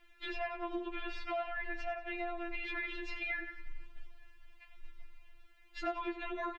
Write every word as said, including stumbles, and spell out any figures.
Just have a little bit of stuttering that's happening out in these regions here. It's not always going to work.